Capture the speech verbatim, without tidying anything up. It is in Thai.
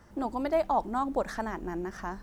หนูก็ไม่ได้ออกนอกบทขนาดนั้นนะคะ